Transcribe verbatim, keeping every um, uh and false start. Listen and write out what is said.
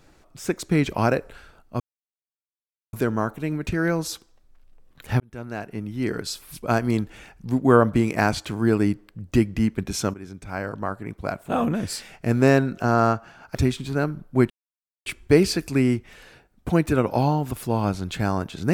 six-page audit of their marketing materials. Haven't done that in years. I mean, where I'm being asked to really dig deep into somebody's entire marketing platform. Oh, nice. And then uh, citation to them, which basically pointed out all the flaws and challenges. And they